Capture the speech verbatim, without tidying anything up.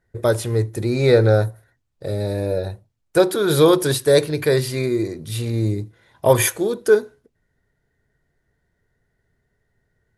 patimetria, né? É, tantas outras técnicas de, de ausculta.